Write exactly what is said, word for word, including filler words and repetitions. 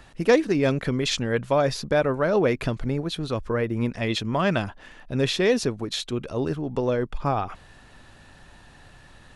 He gave the young commissioner advice about a railway company which was operating in Asia Minor, and the shares of which stood a little below par.